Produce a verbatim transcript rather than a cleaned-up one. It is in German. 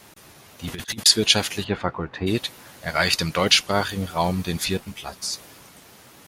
Die Betriebswirtschaftliche Fakultät erreicht im deutschsprachigen Raum den vierten Platz.